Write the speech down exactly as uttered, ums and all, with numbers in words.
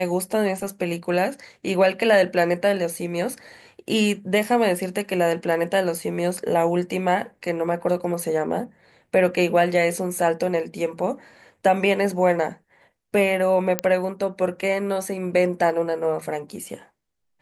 me gustan esas películas, igual que la del Planeta de los Simios. Y déjame decirte que la del Planeta de los Simios, la última, que no me acuerdo cómo se llama, pero que igual ya es un salto en el tiempo, también es buena. Pero me pregunto por qué no se inventan una nueva franquicia.